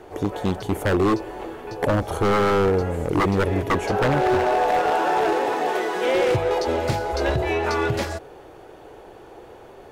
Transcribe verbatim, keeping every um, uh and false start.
qu'il qu'il fallait contre euh, le meilleur buteur du championnat.